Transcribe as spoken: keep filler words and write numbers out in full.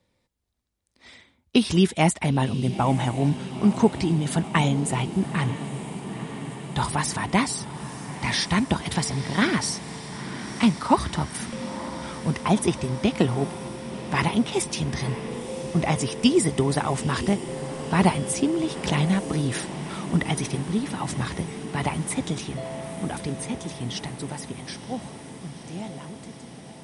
Ich lief erst einmal um den Baum herum und guckte ihn mir von allen Seiten an. Doch was war das? Da stand doch etwas im Gras. Ein Kochtopf. Und als ich den Deckel hob, war da ein Kästchen drin. Und als ich diese Dose aufmachte, war da ein ziemlich kleiner Brief. Und als ich den Brief aufmachte, war da ein Zettelchen. Und auf dem Zettelchen stand sowas wie ein Spruch. Und der lautete...